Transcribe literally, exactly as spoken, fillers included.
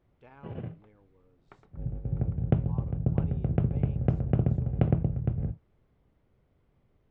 down, and there was a lot of money in the bank, so on and so forth.